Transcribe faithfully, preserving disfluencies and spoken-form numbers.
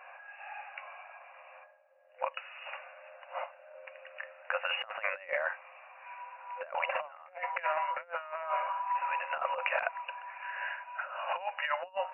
Whoops. Because there's something there that we did not, we did not look at. Hope you won't